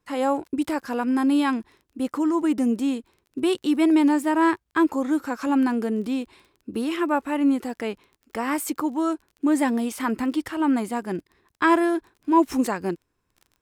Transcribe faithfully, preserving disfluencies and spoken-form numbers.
थायाव बिथा खालामनानै आं बेखौ लुबैदों दि बे इभेन्ट मेनेजारआ आंखौ रोखा खालामनांगोन दि बे हाबाफारिनि थाखाय गासिखौबो मोजाङै सानथांखि खालामनाय जागोन आरो मावफुंजागोन।